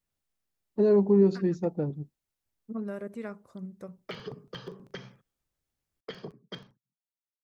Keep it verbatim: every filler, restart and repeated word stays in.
ed ero curioso di sapere. Allora, ti racconto.